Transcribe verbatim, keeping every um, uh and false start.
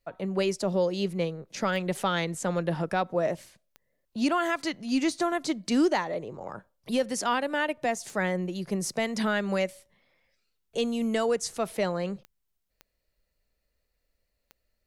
and waste a whole evening trying to find someone to hook up with. You don't have to, you just don't have to do that anymore. You have this automatic best friend that you can spend time with and you know it's fulfilling.